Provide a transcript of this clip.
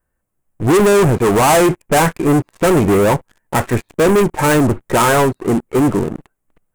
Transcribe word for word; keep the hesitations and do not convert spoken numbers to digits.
Willow has arrived back in Sunnydale after spending time with Giles in England.